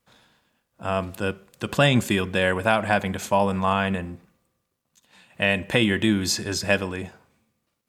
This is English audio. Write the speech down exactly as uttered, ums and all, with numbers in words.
um, the the playing field there without having to fall in line and and pay your dues as heavily.